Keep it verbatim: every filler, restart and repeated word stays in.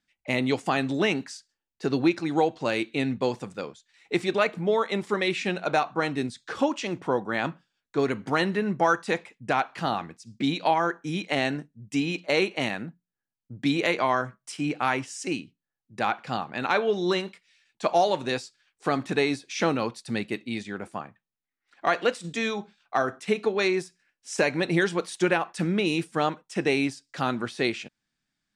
and you'll find links to the weekly role play in both of those. If you'd like more information about Brendan's coaching program, go to brendan bartik dot com. It's B R E N D A N B A R T I C dot com. And I will link to all of this from today's show notes to make it easier to find. All right, let's do our takeaways segment. Here's what stood out to me from today's conversation.